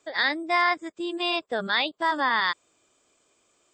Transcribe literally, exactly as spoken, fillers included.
アンダーズティメートマイパワー